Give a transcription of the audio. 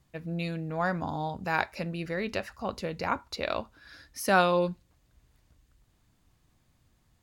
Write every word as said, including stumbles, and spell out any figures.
of new normal that can be very difficult to adapt to. So